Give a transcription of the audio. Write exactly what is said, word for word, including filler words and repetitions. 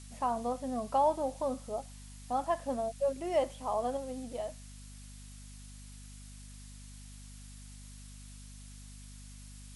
上都是那种高度混合，然后它可能就略调了那么一点。